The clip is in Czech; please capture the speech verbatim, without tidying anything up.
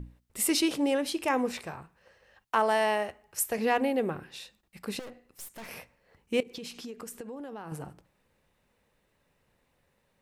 Ty jsi jejich nejlepší kámoška, ale vztah žádný nemáš. Jakože vztah je těžký jako s tebou navázat.